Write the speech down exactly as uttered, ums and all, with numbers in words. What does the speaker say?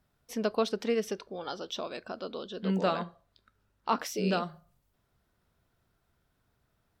Mislim da košta trideset kuna za čovjeka da dođe do gore. Da. Aksi. Da.